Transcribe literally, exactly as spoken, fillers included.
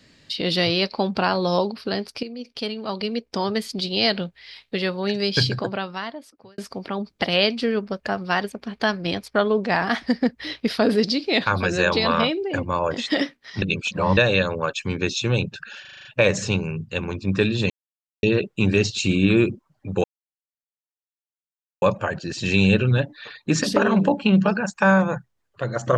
Eu já ia comprar logo, falei, antes que me querem, alguém me tome esse dinheiro, eu já vou investir, comprar várias coisas, comprar um prédio, eu botar vários apartamentos para alugar e fazer dinheiro, Ah, mas fazer o é dinheiro uma, é render. uma ótima. Podemos te dar uma ideia, é um ótimo investimento. É, sim, é muito inteligente investir boa parte desse dinheiro, né? E separar um Sim. pouquinho para gastar, para gastar